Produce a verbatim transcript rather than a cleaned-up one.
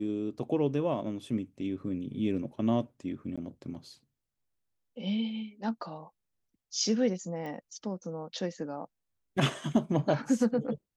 いうところでは、あの趣味っていうふうに言えるのかなっていうふうに思ってます。ええなんか、渋いですね。スポーツのチョイスが。まあ、そう